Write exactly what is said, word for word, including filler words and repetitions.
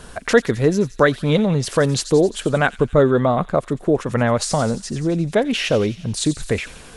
That trick of his of breaking in on his friend's thoughts with an apropos remark after a quarter of an hour's silence is really very showy and superficial.